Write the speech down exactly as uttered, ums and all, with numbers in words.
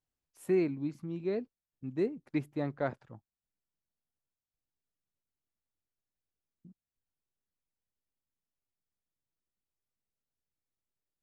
C. Luis Miguel. D. Cristian Castro.